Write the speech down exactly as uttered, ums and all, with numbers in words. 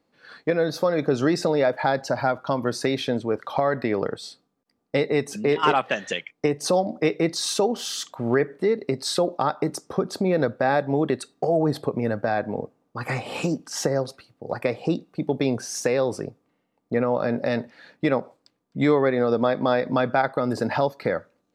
You know, it's funny because recently I've had to have conversations with car dealers. It, it's not it, authentic. It, it's so it, it's so scripted. It's so uh, it puts me in a bad mood. It's always put me in a bad mood. Like I hate salespeople. Like I hate people being salesy. You know, and and you know, you already know that my my my background is in healthcare.